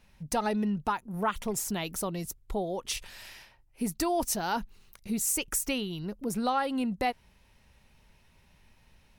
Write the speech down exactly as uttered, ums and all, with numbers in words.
diamondback rattlesnakes on his porch. His daughter, who's sixteen, was lying in bed